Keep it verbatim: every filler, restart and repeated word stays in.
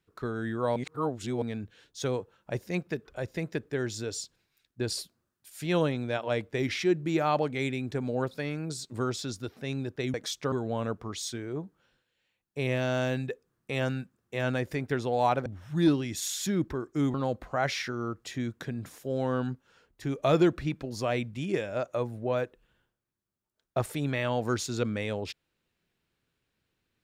you're all doing. And so I think that, I think that there's this, this feeling that like they should be obligating to more things versus the thing that they externally want to pursue. And, and, and I think there's a lot of really super uber pressure to conform to other people's idea of what a female versus a male